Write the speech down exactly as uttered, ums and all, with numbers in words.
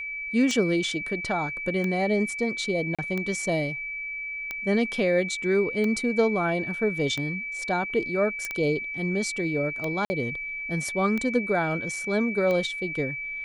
Usually she could talk, but in that instant she had nothing to say. Then a carriage drew into the line of her vision, stopped at York's gate, and Mister York alighted and swung to the ground a slim girlish figure,